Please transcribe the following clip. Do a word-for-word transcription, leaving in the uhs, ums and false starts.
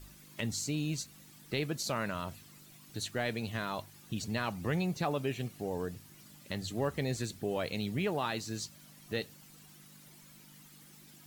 and sees David Sarnoff describing how he's now bringing television forward and is working as his boy, and he realizes that